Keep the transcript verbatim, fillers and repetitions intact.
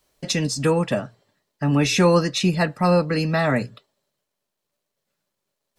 merchant's daughter and was sure that she had probably married.